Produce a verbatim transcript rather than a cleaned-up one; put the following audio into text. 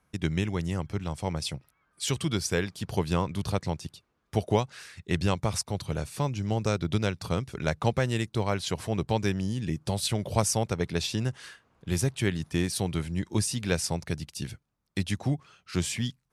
et de m'éloigner un peu de l'information. Surtout de celle qui provient d'outre-Atlantique. Pourquoi ? Eh bien parce qu'entre la fin du mandat de Donald Trump, la campagne électorale sur fond de pandémie, les tensions croissantes avec la Chine, les actualités sont devenues aussi glaçantes qu'addictives. Et du coup, je suis